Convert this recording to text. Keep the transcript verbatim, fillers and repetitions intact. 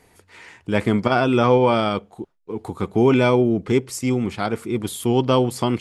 لكن بقى اللي هو كو- كوكاكولا وبيبسي ومش عارف ايه بالصودا وصن